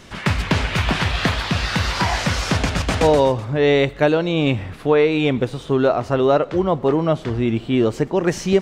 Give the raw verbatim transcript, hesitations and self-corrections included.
Oh, eh, Scaloni fue y empezó a saludar uno por uno a sus dirigidos. Se corre siempre